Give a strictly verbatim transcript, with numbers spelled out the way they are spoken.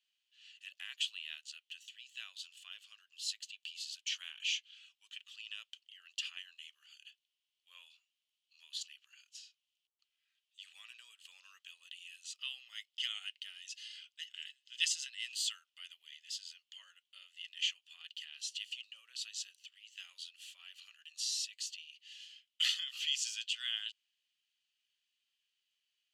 It actually adds up to three thousand five hundred sixty pieces of trash, what could clean up your entire neighborhood. Well, most neighborhoods. You want to know what vulnerability is? Oh my god, guys. I, I, this is an insert, by the way. This isn't part of the initial podcast. If you notice, I said three thousand five hundred sixty pieces of trash.